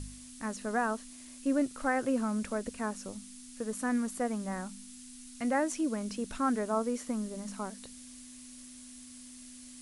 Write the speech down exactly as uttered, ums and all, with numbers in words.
As for Ralph, he went quietly home toward the castle, for the sun was setting now, and as he went he pondered all these things in his heart.